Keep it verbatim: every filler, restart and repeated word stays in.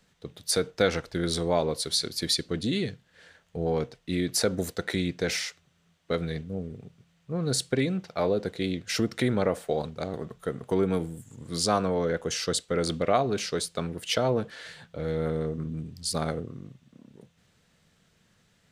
Тобто це теж активізувало це все, ці всі події. От. І це був такий теж певний, ну, ну не спринт, але такий швидкий марафон. Да? Коли ми заново якось щось перезбирали, щось там вивчали, е, знаю,